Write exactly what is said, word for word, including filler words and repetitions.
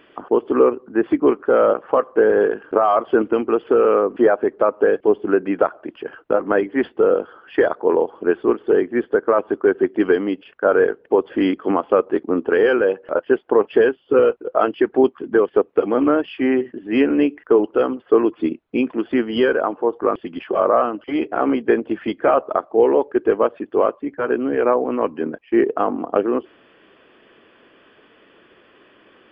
a posturilor, desigur că foarte rar se întâmplă să fie afectate posturile didactice, dar mai există și acolo resurse, există clase cu efective mici care pot fi comasate între ele. Acest proces a început de o săptămână și zilnic căutăm soluții. Inclusiv ieri am fost la Sighișoara și am identificat acolo câteva situații care nu erau în ordine și am ajuns